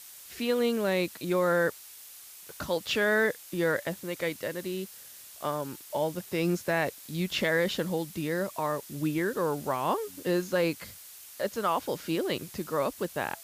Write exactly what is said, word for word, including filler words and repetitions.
feeling like your culture, your ethnic identity, um, all the things that you cherish and hold dear are weird or wrong is like, it's an awful feeling to grow up with that.